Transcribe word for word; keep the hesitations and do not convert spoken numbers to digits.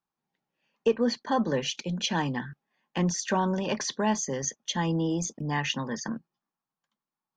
It was published in China and strongly expresses Chinese nationalism.